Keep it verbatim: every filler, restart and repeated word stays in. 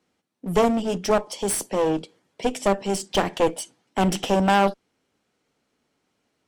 Then he dropped his spade, picked up his jacket, and came out